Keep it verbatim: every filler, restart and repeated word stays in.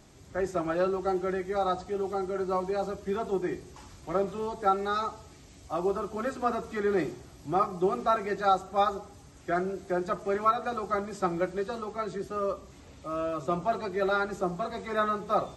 काही समाजाच्या लोकांकडे किंवा राजकीय लोकांकडे जाऊ दे असं फिरत होते, परंतु त्यांना अगोदर कोणीच मदत केली नाही। मग दोन तारखेच्या आसपास त्यांच्या परिवारातल्या लोकांनी संघटनेच्या लोकांशी संपर्क केला आणि संपर्क केल्यानंतर